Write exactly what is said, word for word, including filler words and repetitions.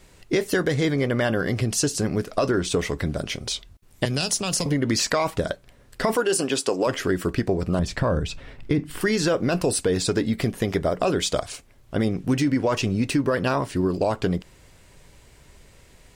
if they're behaving in a manner inconsistent with other social conventions. And that's not something to be scoffed at. Comfort isn't just a luxury for people with nice cars. It frees up mental space so that you can think about other stuff. I mean, would you be watching YouTube right now if you were locked in a